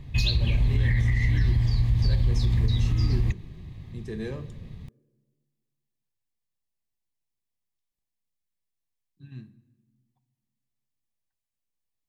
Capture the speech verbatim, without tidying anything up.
Vai valer a pena assistir? Será que vai ser divertido? Entendeu? Hum.